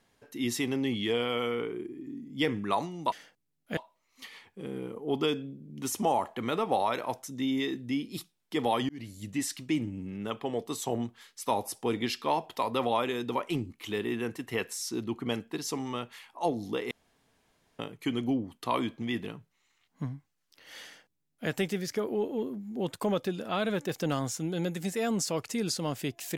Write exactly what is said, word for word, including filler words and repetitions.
i sine nye hjemland, da. Ja. Og det, det smarte med det var at de, de ikke var juridisk bindende på en måte som statsborgerskap, da. Det var, det var enklere identitetsdokumenter som alle kunne godta uten videre. Mm. Jag tänkte vi ska å- å- återkomma till arvet efter Nansen, men det finns en sak till som han fick